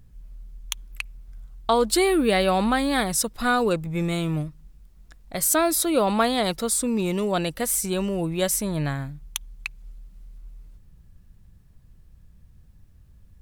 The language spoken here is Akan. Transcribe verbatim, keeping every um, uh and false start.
Algeria yɛ ɔman a ɛso paa wɔ abibiman mu. Ɛsan nso yɛ ɔman a ɛtɔ so mmienu wɔ ne kɛseyɛ mu wɔ wiase nyinaa.